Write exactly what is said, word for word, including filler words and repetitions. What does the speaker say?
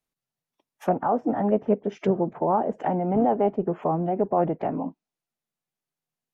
Von außen angeklebtes Styropor ist eine minderwertige Form der Gebäudedämmung.